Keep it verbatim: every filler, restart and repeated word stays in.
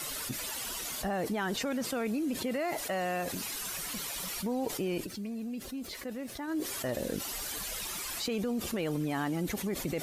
Ee, yani şöyle söyleyeyim, bir kere e, bu e, iki bin yirmi ikiyi çıkarırken e, şeyi de unutmayalım yani. Hani çok büyük bir